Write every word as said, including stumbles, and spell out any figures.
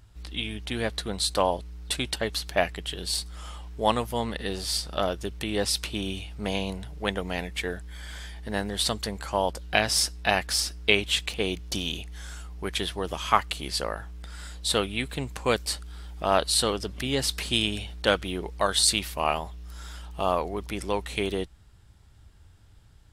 you do have to install two types of packages. One of them is uh, the B S P main window manager, and then there's something called S X H K D, which is where the hotkeys are. So you can put uh, so the B S P W R C file uh, would be located